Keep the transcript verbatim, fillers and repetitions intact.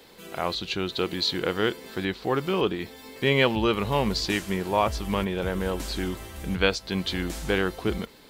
I also chose W S U Everett for the affordability. Being able to live at home has saved me lots of money that I'm able to invest into better equipment.